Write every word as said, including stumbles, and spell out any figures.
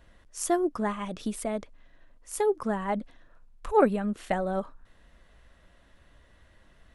"So glad," he said. "So glad. Poor young fellow."